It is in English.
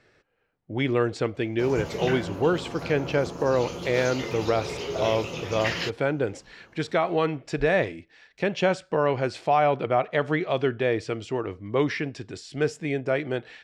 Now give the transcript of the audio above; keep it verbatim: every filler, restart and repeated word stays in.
We learn something new, and it's always worse for Ken Chesebro and the rest of the defendants. We just got one today. Ken Chesebro has filed about every other day some sort of motion to dismiss the indictment,